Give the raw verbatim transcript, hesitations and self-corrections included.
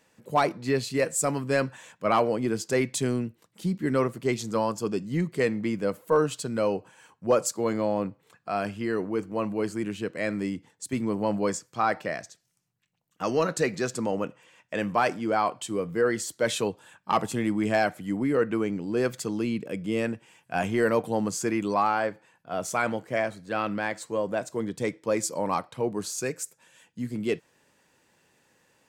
quite just yet, some of them, but I want you to stay tuned. Keep your notifications on so that you can be the first to know what's going on uh, here with One Voice Leadership and the Speaking with One Voice podcast. I want to take just a moment and invite you out to a very special opportunity we have for you. We are doing Live to Lead again uh, here in Oklahoma City, live uh, simulcast with John Maxwell. That's going to take place on October sixth. You can get